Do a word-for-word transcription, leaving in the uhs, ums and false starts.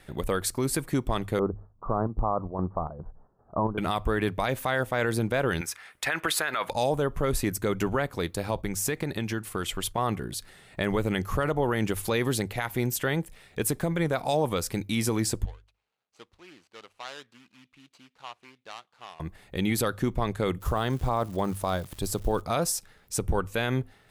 with our exclusive coupon code crime pod fifteen. Owned and operated by firefighters and veterans, ten percent of all their proceeds go directly to helping sick and injured first responders. And with an incredible range of flavors and caffeine strength, it's a company that all of us can easily support. So please go to fire dept coffee dot com and use our coupon code crime pod fifteen to support us, support them,